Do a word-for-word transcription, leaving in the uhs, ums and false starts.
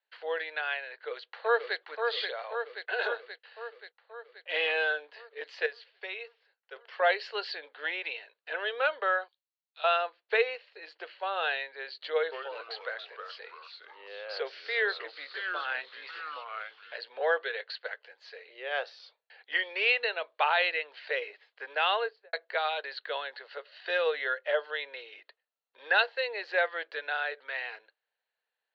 forty-nine, and it goes perfect with the show. Perfect, perfect, perfect, perfect. And it says faith, the priceless ingredient. And remember, uh, faith is defined as joyful expectancy. Yes. So fear so could be defined as morbid expectancy. Yes. You need an abiding faith, the knowledge that God is going to fulfill your every need. Nothing is ever denied man.